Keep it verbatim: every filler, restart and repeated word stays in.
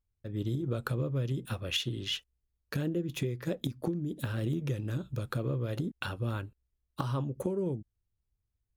babiri bakaba bari abashaija kandi ebicweka ikumi ahari igana bakaba bari abaana. Aha mukoro ogu